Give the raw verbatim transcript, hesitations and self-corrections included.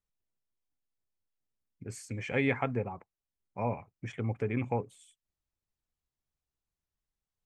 بس مش اي حد يلعبها. اه، مش للمبتدئين خالص.